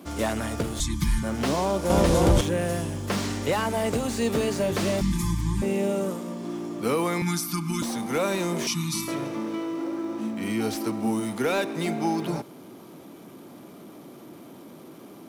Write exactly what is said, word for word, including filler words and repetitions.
Я найду себе намного лучше, я найду себе совсем другую. Давай мы с тобой сыграем в счастье, и я с тобой играть не буду.